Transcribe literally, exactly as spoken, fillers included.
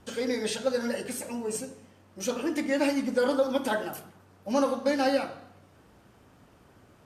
shaqeynayna shaqadana ay ka socon weysay musharaxiinta geedaha iyo gidaarada uma taagna uma naqdbeynayaan